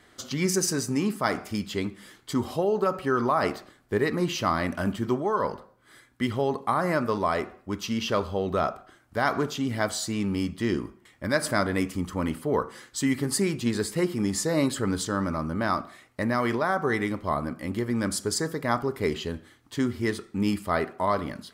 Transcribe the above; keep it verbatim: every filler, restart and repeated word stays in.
Jesus' Nephite teaching to hold up your light, that it may shine unto the world. Behold, I am the light which ye shall hold up, that which ye have seen me do. And that's found in eighteen twenty-four. So you can see Jesus taking these sayings from the Sermon on the Mount and now elaborating upon them and giving them specific application to his Nephite audience.